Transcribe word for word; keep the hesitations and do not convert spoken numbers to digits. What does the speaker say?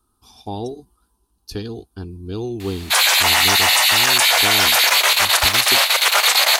Hull, tail and middle wings are made of hard bone and plastic.